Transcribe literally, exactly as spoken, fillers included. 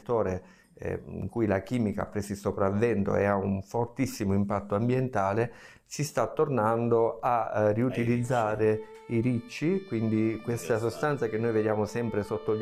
settore eh, in cui la chimica ha preso il sopravvento e ha un fortissimo impatto ambientale, si sta tornando a eh, riutilizzare i ricci, quindi questa sostanza che noi vediamo sempre sotto gli